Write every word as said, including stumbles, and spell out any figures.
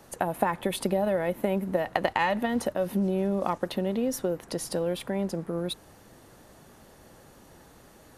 uh, factors together. I think that the advent of new opportunities with distillers' grains and brewers